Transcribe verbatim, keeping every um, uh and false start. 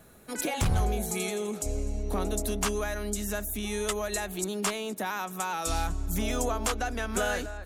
Que ele não me viu quando tudo era um desafio. Eu olhava e ninguém tava lá. Viu o amor da minha mãe,